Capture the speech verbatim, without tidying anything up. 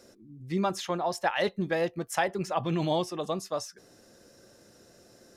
wie man es schon aus der alten Welt mit Zeitungsabonnements oder sonst was